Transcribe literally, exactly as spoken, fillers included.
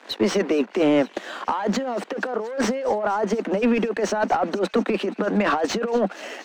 इसे देखते हैं। आज हफ्ते का रोज है और आज एक नई वीडियो के साथ आप दोस्तों की खिदमत में हाजिर हूँ।